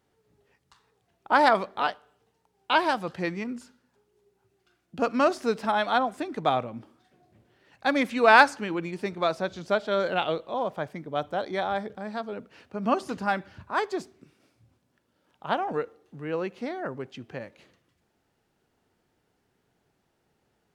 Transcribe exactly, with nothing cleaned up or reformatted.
I have I I have opinions, but most of the time I don't think about them. I mean, if you ask me, what do you think about such and such? And I, oh, if I think about that, yeah, I, I have it. But most of the time, I just, I don't re- really care what you pick.